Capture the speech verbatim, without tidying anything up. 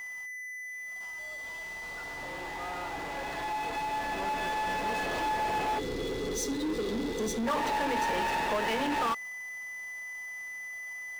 Speeding is not permitted on any bar.